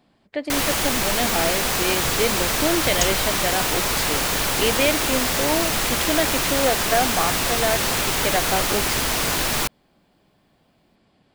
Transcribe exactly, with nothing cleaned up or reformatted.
একটা জিনিসটা খুব মনে হয় যে যে নতুন জেনারেশন যারা হচ্ছে এদের কিন্তু কিছু না কিছু একটা মার্শাল আর্ট শিখে রাখা উচিত।